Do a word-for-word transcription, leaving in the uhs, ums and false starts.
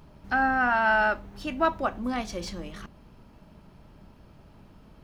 เอ่อคิดว่าปวดเมื่อยเฉยๆค่ะ